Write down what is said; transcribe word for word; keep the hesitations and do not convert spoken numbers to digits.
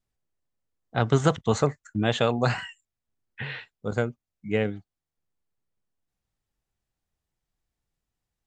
آه بالظبط، وصلت ما شاء الله. وصلت. جامد.